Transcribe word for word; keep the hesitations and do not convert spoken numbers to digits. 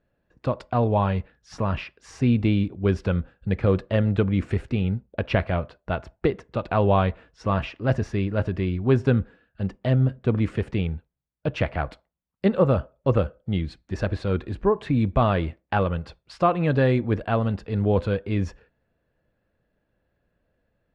bit.ly slash cdwisdom and the code M W fifteen at checkout. That's bit.ly slash letter C, letter D, wisdom and M W fifteen at checkout. In other, other news, this episode is brought to you by Element. Starting your day with Element in water is